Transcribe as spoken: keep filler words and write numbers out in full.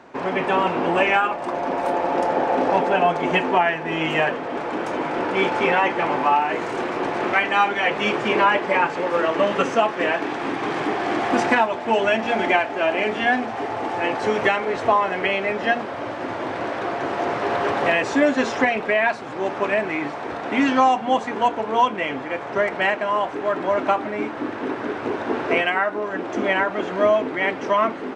Bring it down to the layout. Hopefully I don't get hit by the uh, D T and I coming by. Right now we got a D T and I cast over to load this up in. This is kind of a cool engine. We got an engine and two dummies following the main engine. And as soon as this train passes, we'll put in these. These are all mostly local road names. You got Detroit Mackinac Ford Motor Company, Ann Arbor and two Ann Arbors Road, Grand Trunk.